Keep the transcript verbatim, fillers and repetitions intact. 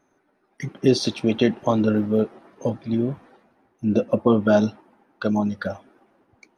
It is situated on the river Oglio in the upper Val Camonica.